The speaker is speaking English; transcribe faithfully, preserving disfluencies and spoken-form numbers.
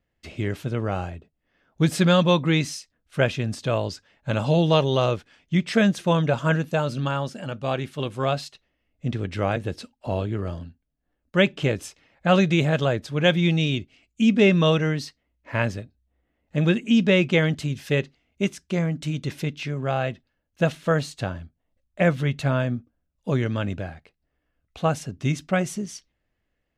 here for the ride. With some elbow grease, fresh installs, and a whole lot of love, you transformed one hundred thousand miles and a body full of rust into a drive that's all your own. Brake kits, L E D headlights, whatever you need, eBay Motors has it. And with eBay Guaranteed Fit, it's guaranteed to fit your ride the first time, every time, or your money back. Plus, at these prices,